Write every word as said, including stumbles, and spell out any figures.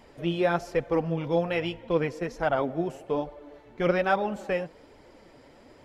días se promulgó un edicto de César Augusto que ordenaba un censo